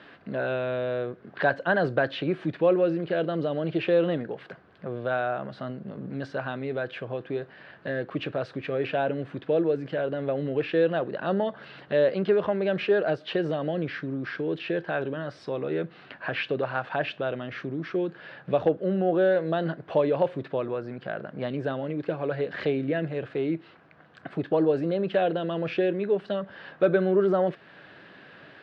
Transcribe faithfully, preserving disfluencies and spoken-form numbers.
قطعا از بچگی فوتبال بازی می‌کردم زمانی که شعر نمی‌گفتم و مثلا مثل همه بچه‌ها توی کوچه پس کوچه‌های شهرمون فوتبال بازی کردم و اون موقع شعر نبوده. اما این که بخوام بگم شعر از چه زمانی شروع شد، شعر تقریبا از سالهای هشتاد و هفت هشت برای من شروع شد و خب اون موقع من پایه‌ها فوتبال بازی می‌کردم، یعنی زمانی بود که حالا خیلی هم حرفه‌ای فوتبال بازی نمی‌کردم اما شعر می‌گفتم و به مرور زمان